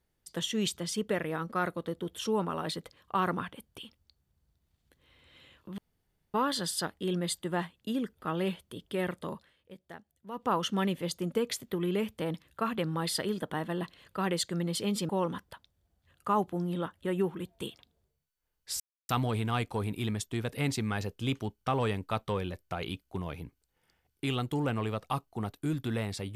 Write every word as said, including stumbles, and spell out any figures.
syistä Siperiaan karkotetut suomalaiset armahdettiin. Vaasassa ilmestyvä Ilkka-lehti kertoo, että Vapausmanifestin teksti tuli lehteen kahden maissa iltapäivällä kahdeskymmenesensimmäinen kolmatta Kaupungilla jo juhlittiin. Samoihin aikoihin ilmestyivät ensimmäiset liput talojen katoille tai ikkunoihin. Illan tullen olivat akkunat yltyleensä